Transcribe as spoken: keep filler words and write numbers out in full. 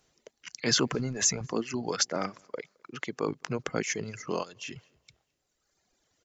As opening the Singapore Zoo was staffed by zookeepers with no prior training in zoology.